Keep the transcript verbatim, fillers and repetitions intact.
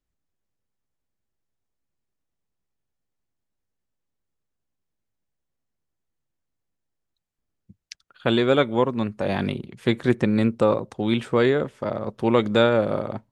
خلي بالك برضه انت، يعني فكرة ان انت طويل شوية، فطولك ده